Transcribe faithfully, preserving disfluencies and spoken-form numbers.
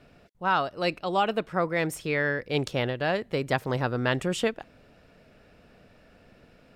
Wow. Like a lot of the programs here in Canada, they definitely have a mentorship